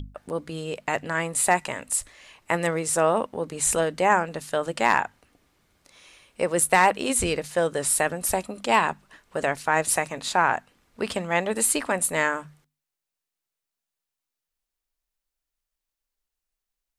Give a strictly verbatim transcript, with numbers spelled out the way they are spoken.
will be at nine seconds, and the result will be slowed down to fill the gap. It was that easy to fill this seven second gap with our five second shot. We can render the sequence now.